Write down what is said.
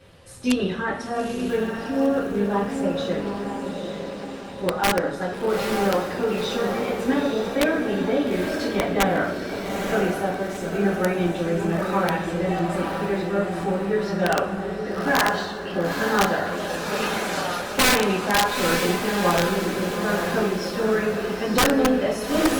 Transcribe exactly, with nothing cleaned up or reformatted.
Steamy hot tubs bring pure relaxation. For others, like fourteen-year-old Cody Sherman, it's medical therapy they use to get better. Cody suffered severe brain injuries in a car accident in Saint Petersburg four years ago. The crash killed her mother. Car manufacturers in Clearwater recently heard Cody's story and donated a swim